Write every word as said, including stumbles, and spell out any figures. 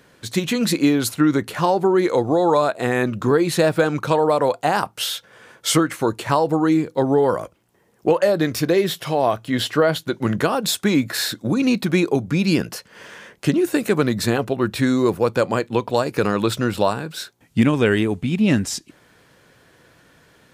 His teachings is through the Calvary Aurora and Grace F M Colorado apps. Search for Calvary Aurora. Well, Ed, in today's talk, you stressed that when God speaks, we need to be obedient. Can you think of an example or two of what that might look like in our listeners' lives? You know, Larry, obedience